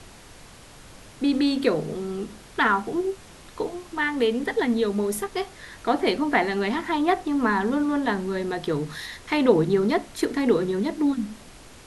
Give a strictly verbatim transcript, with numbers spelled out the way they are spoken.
bê bê kiểu nào cũng cũng mang đến rất là nhiều màu sắc ấy. Có thể không phải là người hát hay nhất nhưng mà luôn luôn là người mà kiểu thay đổi nhiều nhất, chịu thay đổi nhiều nhất luôn.